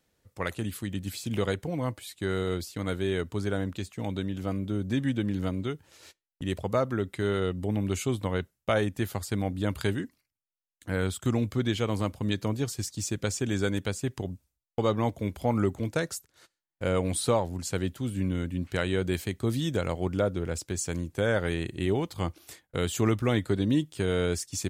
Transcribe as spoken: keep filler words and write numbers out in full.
pour laquelle il faut, il est difficile de répondre, hein, puisque si on avait posé la même question en deux mille vingt-deux, début deux mille vingt-deux, il est probable que bon nombre de choses n'auraient pas été forcément bien prévues. Euh, ce que l'on peut déjà dans un premier temps dire, c'est ce qui s'est passé les années passées pour probablement comprendre le contexte. Euh, on sort, vous le savez tous, d'une, d'une période effet Covid, alors au-delà de l'aspect sanitaire et, et autres. Euh, sur le plan économique, euh, ce qui s'est